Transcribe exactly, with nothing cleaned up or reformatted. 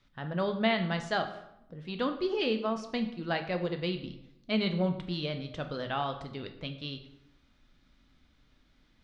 I'm an old man myself, but if you don't behave, I'll spank you like I would a baby, and it won't be any trouble at all to do it, thanky.